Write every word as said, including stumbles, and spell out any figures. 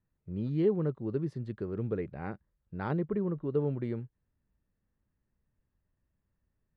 நீயே உனக்கு உதவி செஞ்சுக்க விரும்பலைன்னா நான் எப்படி உனக்கு உதவ முடியும்?